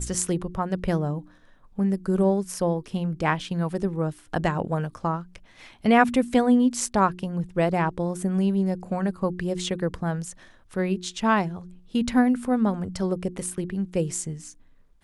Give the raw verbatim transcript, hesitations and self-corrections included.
asleep upon the pillow, when the good old soul came dashing over the roof about one o'clock, and after filling each stocking with red apples and leaving a cornucopia of sugar plums for each child, he turned for a moment to look at the sleeping faces.